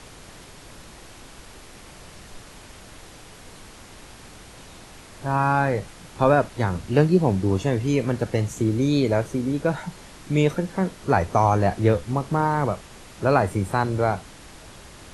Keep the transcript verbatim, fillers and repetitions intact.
ใช่เพราะแบบอย่างเรื่องที่ผมดูใช่ไหมพี่มันจะเป็นซีรีส์แล้วซีรีส์ก็มีค่อนข้างหลายตอนแหละเยอะมากๆแบบแล้วหลายซีซั่นด้วย